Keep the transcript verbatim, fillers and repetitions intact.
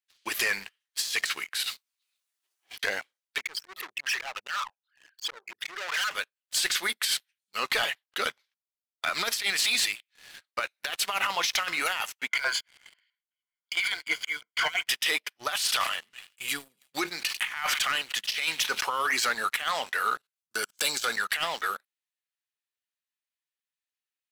within six weeks. Okay. Because we think you should have it now. So if you don't have it, six weeks, okay, good. I'm not saying it's easy, but that's about how much time you have, because even if you tried to take less time, you wouldn't have time to change the priorities on your calendar, the things on your calendar,